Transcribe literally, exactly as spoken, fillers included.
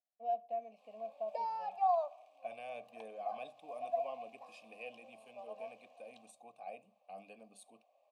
بقى بتعمل الكريمه بتاعته ازاي؟ انا عملته، انا طبعا ما جبتش اللي هي الليدي فينجر دي، انا جبت اي بسكوت عادي، عندنا بسكوت